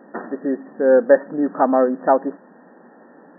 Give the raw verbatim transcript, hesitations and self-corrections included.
This is uh, Best Newcomer in Southeast